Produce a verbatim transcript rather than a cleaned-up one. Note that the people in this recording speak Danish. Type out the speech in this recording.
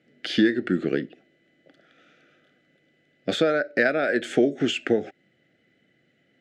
kirkebyggeri. Og så er der, er der et fokus på